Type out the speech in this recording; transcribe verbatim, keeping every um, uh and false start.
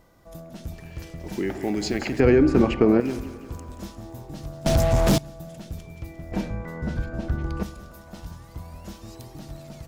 Vous pouvez prendre aussi un critérium, ça marche pas mal.